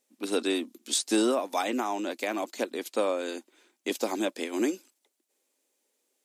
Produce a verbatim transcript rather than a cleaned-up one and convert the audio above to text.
hvad hedder det, steder og vejnavne er gerne opkaldt efter, øh, efter ham her paven, ikke?